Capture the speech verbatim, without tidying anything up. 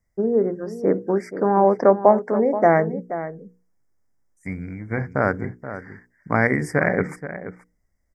E você busca uma outra oportunidade. Sim, verdade. Mas é,